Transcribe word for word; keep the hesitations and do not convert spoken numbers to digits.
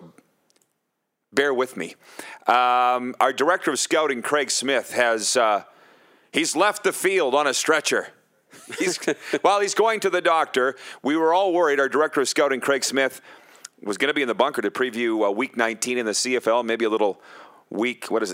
bear with me. Um, our director of scouting, Craig Smith, has uh, he's left the field on a stretcher. He's, while he's going to the doctor, we were all worried. Our director of scouting, Craig Smith, was going to be in the bunker to preview uh, Week nineteen in the C F L, maybe a little week, what is it,